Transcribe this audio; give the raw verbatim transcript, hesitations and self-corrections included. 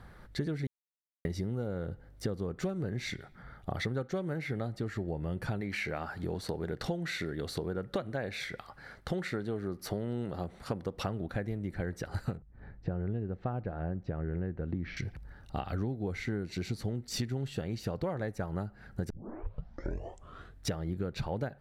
这就是典型的叫做专门史啊。什么叫专门史呢？就是我们看历史啊，有所谓的通史，有所谓的断代史啊。通史就是从啊恨不得盘古开天地开始讲，讲人类的发展，讲人类的历史啊。如果是只是从其中选一小段来讲呢，那就讲一个朝代